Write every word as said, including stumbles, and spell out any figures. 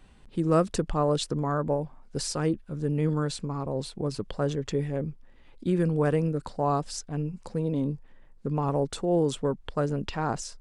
He loved to polish the marble. The sight of the numerous models was a pleasure to him. Even wetting the cloths and cleaning the model tools were pleasant tasks.